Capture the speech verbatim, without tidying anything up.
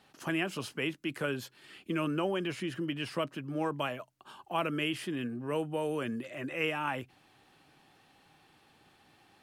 financial space because, you know, no industry is going to be disrupted more by automation and robo and, and A I